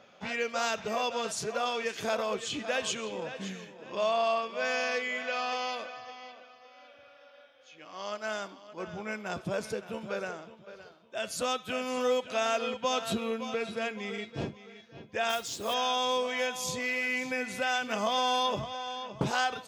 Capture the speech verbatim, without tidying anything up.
پیرمردها با صدای خراشیده شون وا ویلا جانم قربون نفستون برم دستاتون رو قلباتون بزنید دستهای سین زنها پر